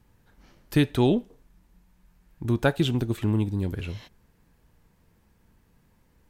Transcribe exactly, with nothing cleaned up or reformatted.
tytuł był taki, żebym tego filmu nigdy nie obejrzał.